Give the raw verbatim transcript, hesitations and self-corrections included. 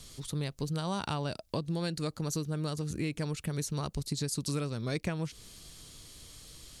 už som ja poznala, ale od momentu, ako ma zoznámila so jej kamoškami, som mala pocit, že sú to zrazu aj moje kamošky.